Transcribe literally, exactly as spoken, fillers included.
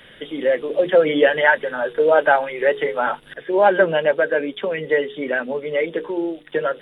ရှိလဲအခုအုပ်ချုပ်ရေးရန်တွေကကျွန်တော်အစိုးရတာဝန်ယူတဲ့ချိန်မှာအစိုးရလုပ်ငန်းနဲ့ပတ်သက်ပြီးချုံ့ရင်ချက်ရှိလားမိုးပြည်နယ်ကြီးတစ်ခုကျွန်တော်